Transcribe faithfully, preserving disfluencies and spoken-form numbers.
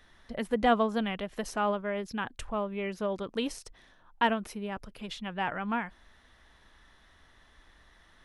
As the devil's in it, if this Oliver is not twelve years old at least, I don't see the application of that remark.